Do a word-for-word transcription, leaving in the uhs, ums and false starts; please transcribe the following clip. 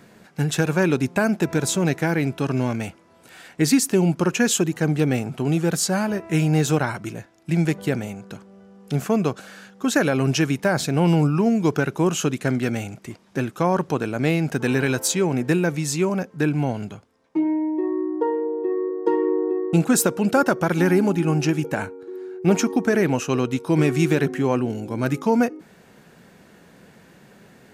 nel cervello di tante persone care intorno a me. Esiste un processo di cambiamento universale e inesorabile, l'invecchiamento. In fondo, cos'è la longevità se non un lungo percorso di cambiamenti, del corpo, della mente, delle relazioni, della visione del mondo? In questa puntata parleremo di longevità. Non ci occuperemo solo di come vivere più a lungo, ma di come